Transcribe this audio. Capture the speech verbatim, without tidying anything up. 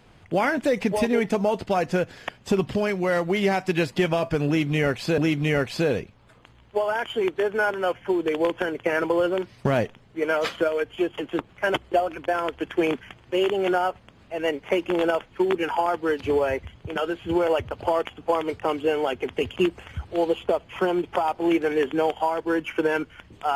Why aren't they continuing well, to multiply to to the point where we have to just give up and leave New York City? Leave New York City? Well, actually, if there's not enough food, they will turn to cannibalism. Right. You know, so it's just it's a kind of delicate balance between baiting enough and then taking enough food and harborage away. You know, this is where, like, the parks department comes in. Like, if they keep all the stuff trimmed properly, then there's no harborage for them